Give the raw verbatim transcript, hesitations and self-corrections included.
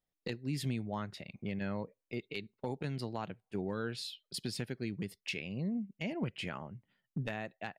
it leaves me wanting, you know, it, it opens a lot of doors, specifically with Jane and with Joan, that